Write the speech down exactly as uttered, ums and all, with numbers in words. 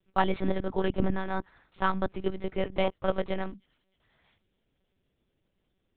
പലിശ നിരക്ക് കുറയ്ക്കുമെന്നാണ് സാമ്പത്തിക വിദഗ്ധരുടെ പ്രവചനം.